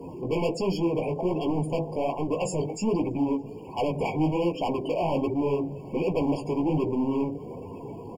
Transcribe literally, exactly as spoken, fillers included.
وبالنتيجة رح يكون قانون فكا عنده أثر كتير كبير على التحويلات اللي عم تلاقيها لبنان من قبل المغتربين اللبنانيين